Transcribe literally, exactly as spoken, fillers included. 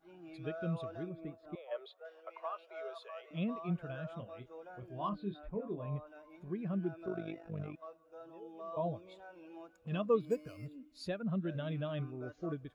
to victims of real estate scams across the U S A and internationally, with losses totaling three hundred thirty-eight point eight million dollars. And of those victims, seven hundred ninety-nine were reported between